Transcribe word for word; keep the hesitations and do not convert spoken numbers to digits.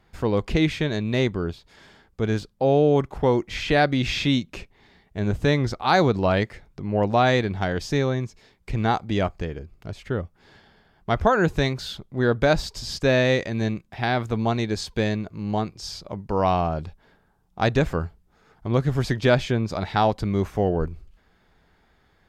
for location and neighbors, but is old, quote, shabby chic, and the things I would like, the more light and higher ceilings, cannot be updated. That's true. My partner thinks we are best to stay and then have the money to spend months abroad. I differ. I'm looking for suggestions on how to move forward.